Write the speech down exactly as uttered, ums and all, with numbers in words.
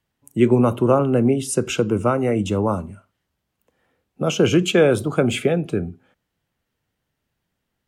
Jego naturalne miejsce przebywania i działania. Nasze życie z Duchem Świętym